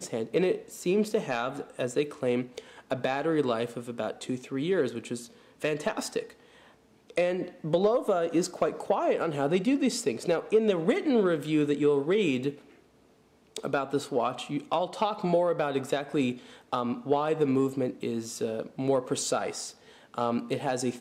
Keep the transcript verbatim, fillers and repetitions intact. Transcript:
hand, and it seems to have, as they claim, a battery life of about two, three years, which is fantastic. And Bulova is quite quiet on how they do these things. Now, in the written review that you'll read about this watch, you, I'll talk more about exactly um, why the movement is uh, more precise. Um, it has a